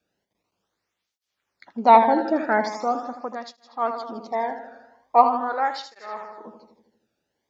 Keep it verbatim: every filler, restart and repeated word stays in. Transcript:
در حالی که هر سال به خودش پاک می‌کرد، آهناله‌اش به راه بود.